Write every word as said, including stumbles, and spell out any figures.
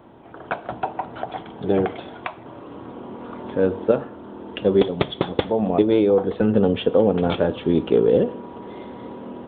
ከዛ ከቤት ነው ማለት ነው። ስንት ነው የሚሸጠው? እናታችሁ ይገበ